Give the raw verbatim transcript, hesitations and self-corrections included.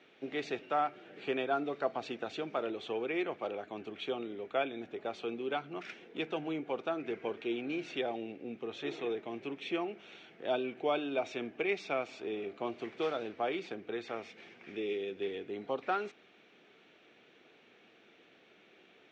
que se está generando capacitación para los obreros, para la construcción local, en este caso en Durazno, y esto es muy importante porque inicia un, un proceso de construcción al cual las empresas eh, constructoras del país, empresas de, de, de importancia,